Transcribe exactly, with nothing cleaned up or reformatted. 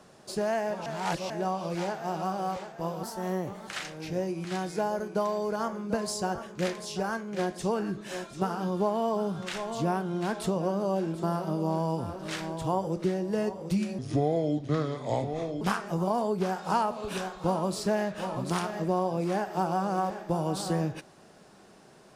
اشلای عباسه کی نظر دارم به سر جنت المأوا جنت المأوا تا دل دیوانه مأوای عباسه مأوای عباسه